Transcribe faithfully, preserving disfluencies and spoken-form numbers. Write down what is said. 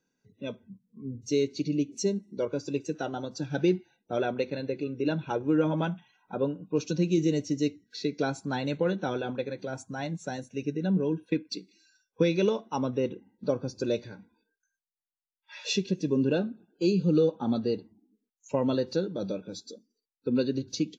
যে চিঠি লিখছেন দরখাস্ত লিখছে তার নাম হচ্ছে হাবিব, তাহলে আমরা এখানে দিলাম হাবিবুর রহমান। এবং প্রশ্ন থেকে জেনেছি যে সে ক্লাস নাইনে পড়ে, তাহলে আমরা এখানে ক্লাস নাইন সায়েন্স লিখে দিলাম রোল ফিফটি। হয়ে গেল আমাদের দরখাস্ত লেখা। শিক্ষার্থী বন্ধুরা, এই হলো আমাদের ফর্মাল লেটার বা দরখাস্ত। তোমরা যদি ঠিক